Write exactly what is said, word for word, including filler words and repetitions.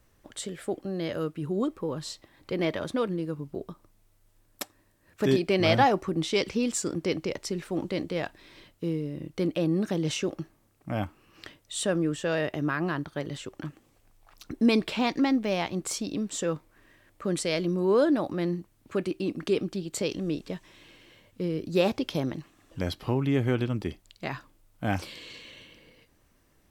Og telefonen er oppe i hovedet på os. Den er der også, når den ligger på bordet. Fordi det, den er ja. der jo potentielt hele tiden, den der telefon, den der, øh, den anden relation. Ja. Som jo så er mange andre relationer. Men kan man være intim så på en særlig måde, når man på det gennem digitale medier? Øh, ja, det kan man. Lad os prøve lige at høre lidt om det. Ja. ja.